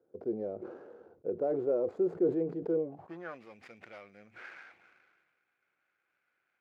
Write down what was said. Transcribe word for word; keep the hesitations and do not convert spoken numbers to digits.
Otynia. Także, a wszystko dzięki tym pieniądzom centralnym.